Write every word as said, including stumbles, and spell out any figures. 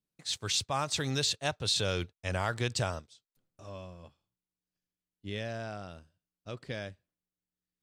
Thanks for sponsoring this episode and our good times. Oh, yeah. Okay.